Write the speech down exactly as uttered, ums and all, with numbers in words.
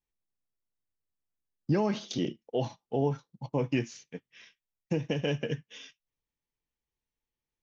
よんひき。お、お、多いですね。